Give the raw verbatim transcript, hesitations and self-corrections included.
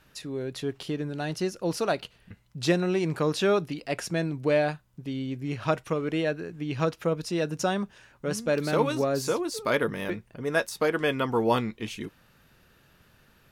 to a, to a kid in the nineties. Also, like generally in culture, the X-Men were the the hot property at the, the hot property at the time, whereas mm-hmm. Spider-Man so was, was so was Spider-Man. I mean, that's Spider-Man number one issue.